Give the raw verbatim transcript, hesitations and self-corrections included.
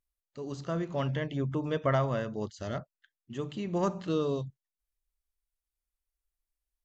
तो उसका भी कंटेंट यूट्यूब में पड़ा हुआ है बहुत सारा, जो कि बहुत